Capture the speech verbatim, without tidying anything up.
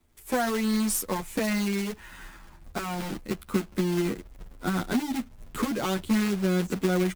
fairies or fae. Um, it could be, uh, I mean, you could argue that the Blair Witch